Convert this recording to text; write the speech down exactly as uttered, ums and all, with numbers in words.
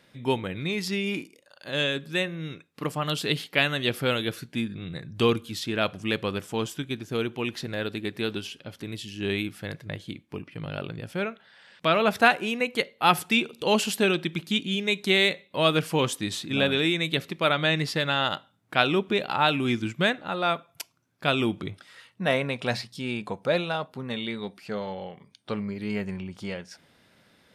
γκομενίζει. Ε, δεν, προφανώς έχει κανένα ενδιαφέρον για αυτή την ντόρκη σειρά που βλέπει ο αδερφός του και τη θεωρεί πολύ ξενέρωτη, γιατί όντως αυτήν η ζωή φαίνεται να έχει πολύ πιο μεγάλο ενδιαφέρον. Παρ' όλα αυτά είναι και αυτή, όσο στερεοτυπική είναι και ο αδερφός της. Yeah. Δηλαδή είναι και αυτή παραμένει σε ένα καλούπι, άλλου είδους μεν, αλλά καλούπι. Ναι, είναι η κλασική κοπέλα που είναι λίγο πιο τολμηρή για την ηλικία της.